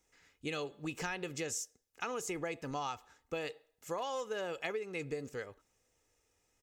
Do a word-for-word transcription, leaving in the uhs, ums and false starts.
you know, we kind of just, I don't want to say write them off, but for all the everything they've been through,